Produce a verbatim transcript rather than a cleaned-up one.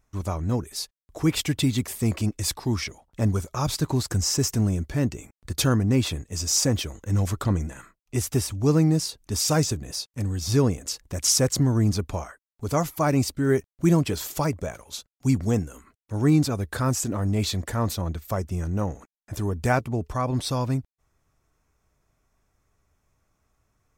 without notice. Quick strategic thinking is crucial, and with obstacles consistently impending, determination is essential in overcoming them. It's this willingness, decisiveness, and resilience that sets Marines apart. With our fighting spirit, we don't just fight battles, we win them. Marines are the constant our nation counts on to fight the unknown, and through adaptable problem solving,